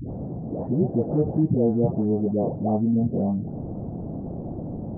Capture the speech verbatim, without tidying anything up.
This is the first two paragraphs was about loving and selling.